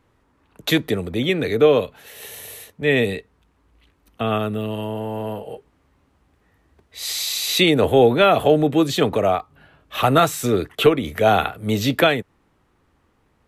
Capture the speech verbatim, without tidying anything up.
チュっていうのもできるんだけど、で、あのー、C の方がホームポジションから離す距離が短い。